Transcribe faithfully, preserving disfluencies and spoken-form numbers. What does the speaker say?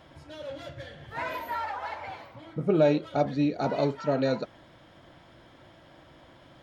ብፍላይ ኣብዚ ኣብ ኣውስትራልያ